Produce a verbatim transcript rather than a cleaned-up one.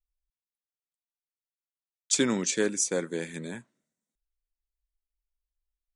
Çi nûçe li ser vê hene.